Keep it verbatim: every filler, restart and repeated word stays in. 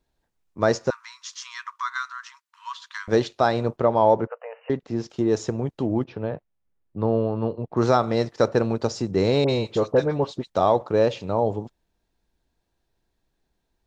mas também de dinheiro do pagador de imposto, que ao invés de estar indo para uma obra que eu tenho certeza que iria ser muito útil, né? Num, num um cruzamento que está tendo muito acidente, ou até mesmo hospital, creche, não, vou